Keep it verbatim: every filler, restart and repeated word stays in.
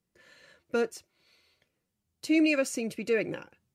But too many of us seem to be doing that.